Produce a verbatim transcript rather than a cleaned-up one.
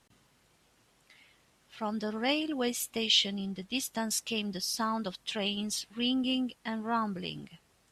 From the railway station in the distance came the sound of trains ringing and rumbling.